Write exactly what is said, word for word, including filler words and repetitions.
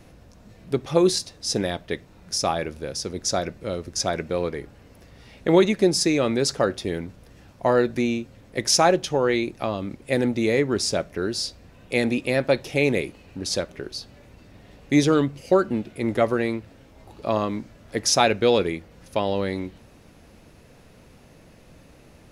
the postsynaptic side of this, of, excita of excitability. And what you can see on this cartoon are the excitatory um, N M D A receptors and the AMPA kainate receptors. These are important in governing um, excitability following